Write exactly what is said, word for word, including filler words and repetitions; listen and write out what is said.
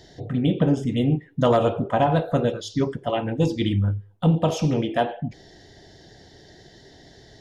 el primer president de la recuperada Federació Catalana d'Esgrima amb personalitat